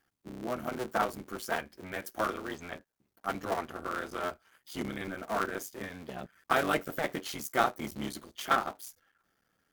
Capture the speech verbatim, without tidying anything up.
one hundred thousand percent. And that's part of the reason that I'm drawn to her as a human and an artist. And yeah. I like the fact that she's got these musical chops,